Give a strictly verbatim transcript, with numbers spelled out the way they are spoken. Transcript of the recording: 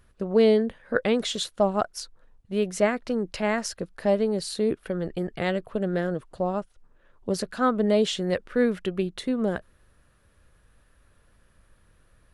The wind, her anxious thoughts, the exacting task of cutting a suit from an inadequate amount of cloth, was a combination that proved to be too much.